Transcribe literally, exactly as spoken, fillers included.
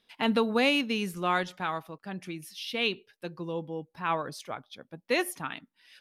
and the way these large, powerful countries shape the global power structure. But this time,